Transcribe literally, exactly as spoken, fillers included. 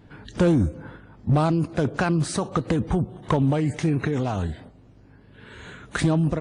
từ ban từ căn sốc cái phúc có mấy thiên kia lời nhom